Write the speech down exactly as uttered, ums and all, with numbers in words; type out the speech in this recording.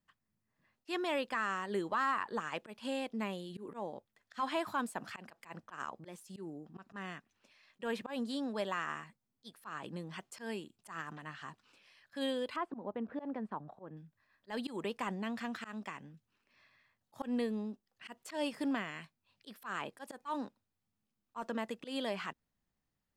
ที่อเมริกาหรือว่าหลายประเทศในยุโรปเขาให้ความสำคัญกับการกล่าว bless you มากๆโดยเฉพาะอย่างยิ่งเวลาอีกฝ่ายหนึ่งฮัดเชยจามนะคะคือถ้าสมมติว่าเป็นเพื่อนกันสองคนแล้วอยู่ด้วยกันนั่งข้างๆกันคนนึงฮัดเชยขึ้นมาอีกฝ่ายก็จะต้อง automatically เลยหัด